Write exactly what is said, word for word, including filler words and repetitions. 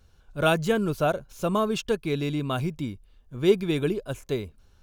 राज्यांनुसार समाविष्ट केलेली माहिती वेगवेगळी असते.